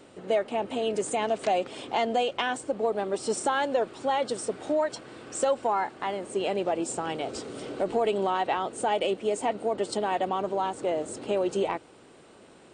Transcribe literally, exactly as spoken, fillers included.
their campaign to Santa Fe, and they asked the board members to sign their pledge of support. So far, I didn't see anybody sign it. Reporting live outside A P S headquarters tonight, I'm Ana Velasquez, K O A T.